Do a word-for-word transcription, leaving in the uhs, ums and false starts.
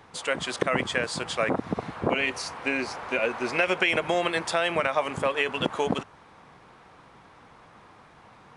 Stretchers, carry chairs, such like. But it's there's there's never been a moment in time when I haven't felt able to cope with